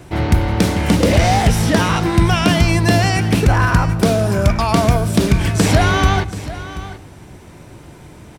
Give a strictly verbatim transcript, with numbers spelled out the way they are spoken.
Ich hab meine Klappe offen.